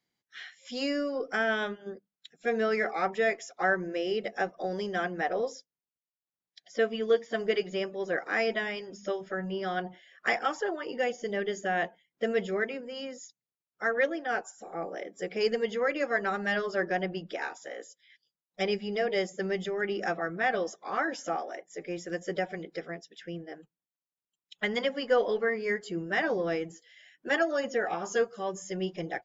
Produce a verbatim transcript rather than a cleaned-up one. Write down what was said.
Few um, familiar objects are made of only nonmetals. So if you look, some good examples are iodine, sulfur, neon. I also want you guys to notice that the majority of these are really not solids, okay? The majority of our nonmetals are going to be gases. And if you notice, the majority of our metals are solids, okay? So that's a definite difference between them. And then if we go over here to metalloids, metalloids are also called semiconductors.